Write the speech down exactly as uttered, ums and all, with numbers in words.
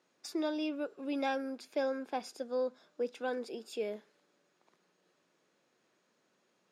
Internationally renowned film festival which runs each year.